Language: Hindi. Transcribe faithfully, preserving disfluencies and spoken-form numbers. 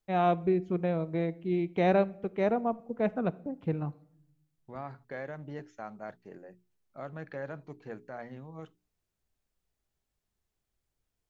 आप भी सुने होंगे कि कैरम, तो कैरम आपको कैसा लगता है खेलना? वाह, कैरम भी एक शानदार खेल है। और मैं कैरम तो खेलता ही हूँ। और